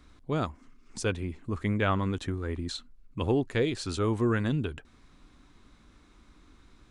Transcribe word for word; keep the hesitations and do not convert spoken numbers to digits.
"Well," said he, looking down on the two ladies, "the whole case is over and ended."